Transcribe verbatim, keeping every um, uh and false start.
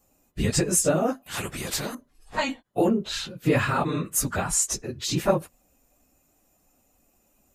Birte ist da. Hallo Birte. Hi. Und wir haben zu Gast Jifa